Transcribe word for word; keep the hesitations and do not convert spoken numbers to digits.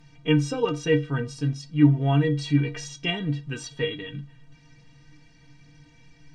And so let's say, for instance, you wanted to extend this fade in.